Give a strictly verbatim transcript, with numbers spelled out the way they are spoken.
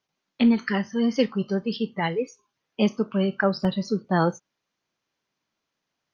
En el caso de circuitos digitales, esto puede causar resultados